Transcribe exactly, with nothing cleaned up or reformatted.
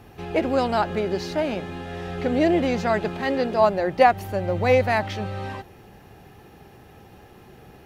it will not be the same. Communities are dependent on their depth and the wave action.